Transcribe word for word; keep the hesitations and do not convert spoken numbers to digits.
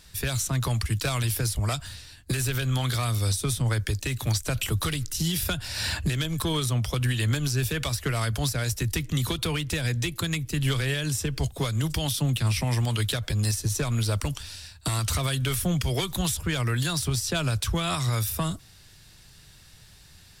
Faire cinq ans plus tard, les faits sont là. Les événements graves se sont répétés, constate le collectif. Les mêmes causes ont produit les mêmes effets parce que la réponse est restée technique, autoritaire et déconnectée du réel. C'est pourquoi nous pensons qu'un changement de cap est nécessaire. Nous appelons à un travail de fond pour reconstruire le lien social à Thouars. Fin